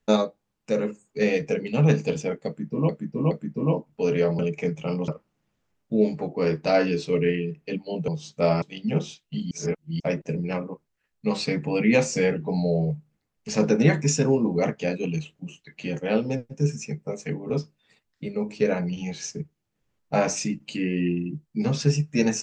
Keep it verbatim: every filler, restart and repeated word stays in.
a ter- eh, terminar el tercer capítulo, capítulo, capítulo, podríamos en el que entran los hubo un poco de detalles sobre el mundo de los da- niños y, y ahí terminarlo. No sé, podría ser como, o sea, tendría que ser un lugar que a ellos les guste, que realmente se sientan seguros y no quieran irse. Así que no sé si tienes